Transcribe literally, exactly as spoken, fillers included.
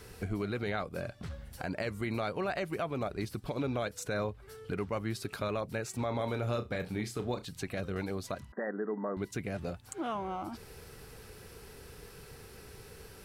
who were living out there. And every night, or like every other night, they used to put on a Knight's Tale. Little brother used to curl up next to my mum in her bed, and we used to watch it together, and it was like their little moment together. Aww.